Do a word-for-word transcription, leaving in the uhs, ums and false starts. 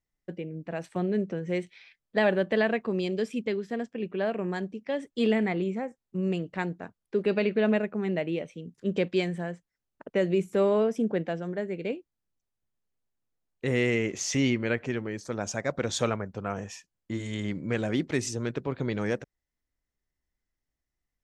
tiene un trasfondo, entonces la verdad te la recomiendo si te gustan las películas románticas y la analizas, me encanta. ¿Tú qué película me recomendarías? ¿Y en qué piensas? ¿Te has visto cincuenta sombras de Grey? Eh, sí, mira que yo me he visto la saga, pero solamente una vez. Y me la vi precisamente porque mi novia